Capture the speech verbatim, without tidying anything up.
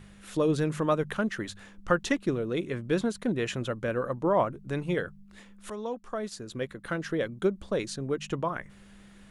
flows in from other countries, particularly if business conditions are better abroad than here. For low prices make a country a good place in which to buy.